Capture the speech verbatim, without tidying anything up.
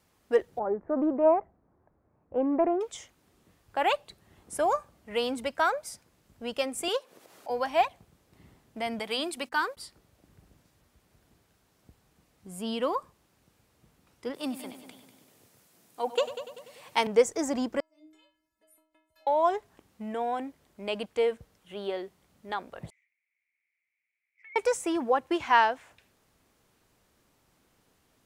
will also be there in the range, correct. So, range becomes, we can see over here, then the range becomes zero till infinity, okay, and this is representing all non-negative real numbers. Let us see what we have